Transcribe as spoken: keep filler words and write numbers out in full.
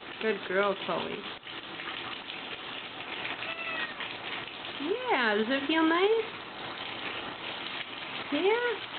Good girl, Chloe. Yeah, does it feel nice? Yeah?